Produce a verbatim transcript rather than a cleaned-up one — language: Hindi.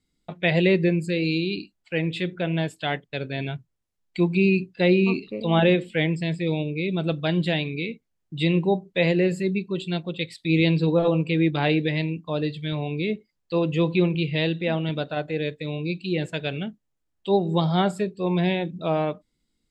अब पहले दिन से ही फ्रेंडशिप करना स्टार्ट कर देना, क्योंकि कई ओके। तुम्हारे फ्रेंड्स ऐसे होंगे, मतलब बन जाएंगे, जिनको पहले से भी कुछ ना कुछ एक्सपीरियंस होगा, उनके भी भाई बहन कॉलेज में होंगे, तो जो कि उनकी हेल्प या उन्हें बताते रहते होंगे कि ऐसा करना। तो वहां से तुम्हें